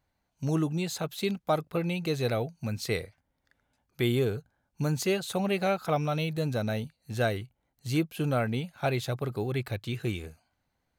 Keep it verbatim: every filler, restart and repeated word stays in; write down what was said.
मुलुगनि साबसिन पार्कफोरनि गेजेराव मोनसे, बेयो मोनसे संरैखा खालामनानै दोनजानाय जाय जिब-जुनारनि हारिसाफोरखौ रैखाथि होयो।